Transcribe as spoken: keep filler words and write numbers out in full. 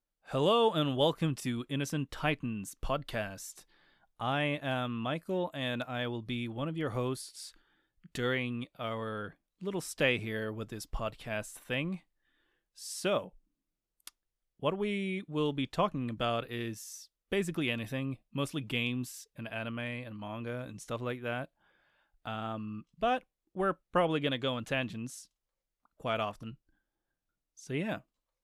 Hello and welcome to Innocent Titans podcast. I am Michael and I will be one of your hosts during our little stay here with this podcast thing. So, what we will be talking about is basically anything, mostly games and anime and manga and stuff like that. Um, but we're probably going to go on tangents quite often. So yeah.